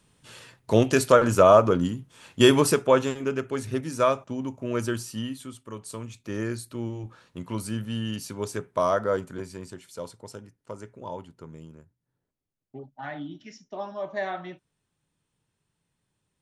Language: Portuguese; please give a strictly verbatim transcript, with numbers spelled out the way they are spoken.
contextualizado ali. E aí você pode ainda depois revisar tudo com exercícios, produção de texto, inclusive se você paga a inteligência artificial, você consegue fazer com áudio também, né? Aí que se torna uma ferramenta